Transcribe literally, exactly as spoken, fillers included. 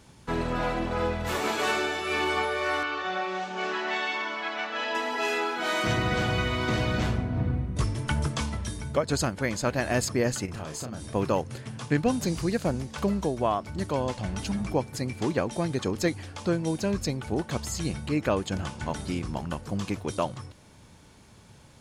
各位早晨，歡迎收聽 S B S 電台新聞報導。聯邦政府一份公告話，一個同中國政府有關嘅組織對澳洲政府及私營機構進行惡意網絡攻擊活動。